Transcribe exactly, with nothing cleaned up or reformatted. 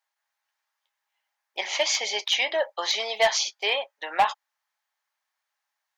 Il fait ses études aux universités de Marburg.